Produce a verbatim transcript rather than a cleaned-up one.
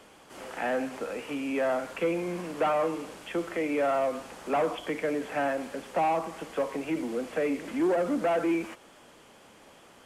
And he uh, came down, took a uh, loudspeaker in his hand and started to talk in Hebrew and say, "You everybody,